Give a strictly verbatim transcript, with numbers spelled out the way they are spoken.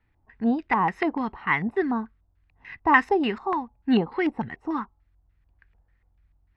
你打碎过盘子吗？打碎以后你会怎么做？